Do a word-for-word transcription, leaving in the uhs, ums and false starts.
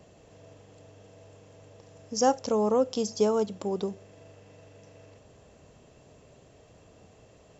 завтра уроки сделать буду